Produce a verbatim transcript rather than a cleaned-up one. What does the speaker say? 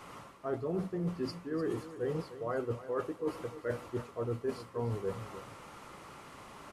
I don't think this theory explains why the particles affect each other this strongly.